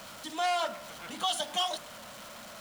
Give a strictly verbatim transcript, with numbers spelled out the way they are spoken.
Because the council